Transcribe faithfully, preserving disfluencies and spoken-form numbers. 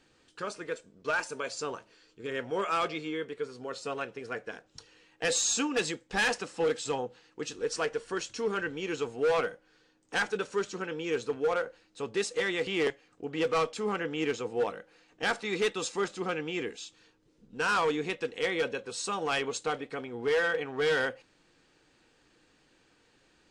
constantly gets blasted by sunlight. You're going to get more algae here because there's more sunlight and things like that. As soon as you pass the photic zone, which it's like the first two hundred meters of water, after the first two hundred meters, the water, so this area here will be about two hundred meters of water. After you hit those first two hundred meters, now you hit an area that the sunlight will start becoming rarer and rarer.